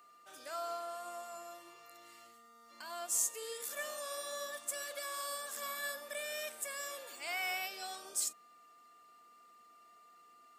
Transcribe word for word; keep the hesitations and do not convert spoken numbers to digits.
Long as die grote dag aanbreekt en hij ons